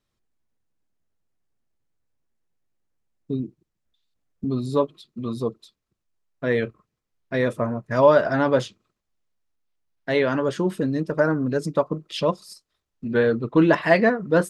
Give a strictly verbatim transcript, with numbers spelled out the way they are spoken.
بالظبط بالظبط. ايوه ايوه فاهمك. هو انا بش ايوه انا بشوف ان انت فعلا لازم تاخد شخص ب... بكل حاجه، بس